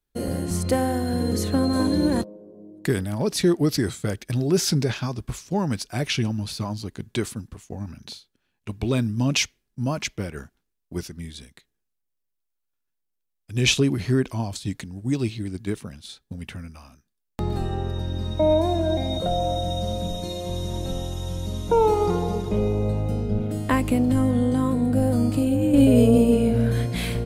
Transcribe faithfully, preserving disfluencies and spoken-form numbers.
Okay, now let's hear it with the effect and listen to how the performance actually almost sounds like a different performance. It'll blend much, much better with the music. Initially, we hear it off so you can really hear the difference when we turn it on. I can no longer keep